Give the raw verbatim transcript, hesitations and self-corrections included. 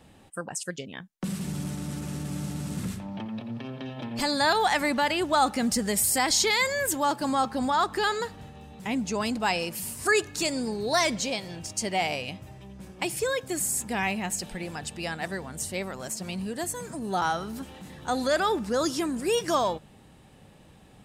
for West Virginia. Hello, everybody. Welcome to the sessions. Welcome, welcome, welcome. I'm joined by a freaking legend today. I feel like this guy has to pretty much be on everyone's favorite list. I mean, who doesn't love a little William Regal?